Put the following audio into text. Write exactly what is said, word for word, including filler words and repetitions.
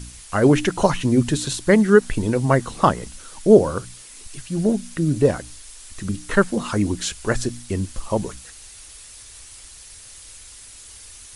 I wish to caution you to suspend your opinion of my client, or, if you won't do that, to be careful how you express it in public.